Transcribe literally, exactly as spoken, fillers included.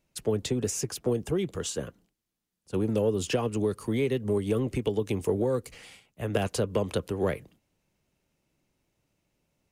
six point two to six point three percent. So even though all those jobs were created, more young people looking for work, and that uh, bumped up the rate.